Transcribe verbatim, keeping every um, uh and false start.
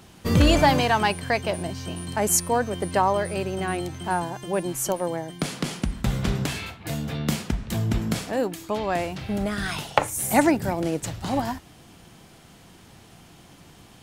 These I made on my Cricut machine. I scored with the one dollar eighty-nine uh, wooden silverware. Oh boy. Nice. Every girl needs a boa.